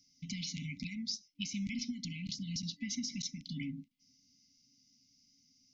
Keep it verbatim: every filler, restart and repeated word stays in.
de reclams i cimells naturals de les espècies que es capturen.